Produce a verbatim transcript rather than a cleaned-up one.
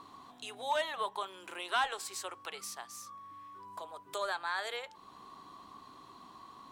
y vuelvo con regalos y sorpresas. Como toda madre,